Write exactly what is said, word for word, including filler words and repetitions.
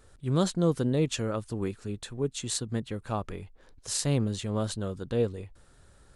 You must know the nature of the weekly to which you submit your copy, the same as you must know the daily.